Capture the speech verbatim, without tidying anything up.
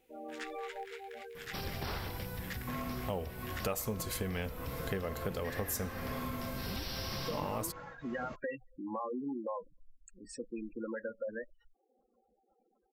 Oh, das lohnt sich viel mehr. Okay, war ein Crit, aber trotzdem. Oh, यहाँ पे mountain log इससे तीन kilometre पहले